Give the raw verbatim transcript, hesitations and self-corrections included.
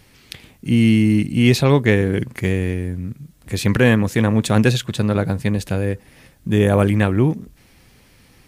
Y, y es algo que, que, que siempre me emociona mucho. Antes, escuchando la canción esta de, de Avalina Blue,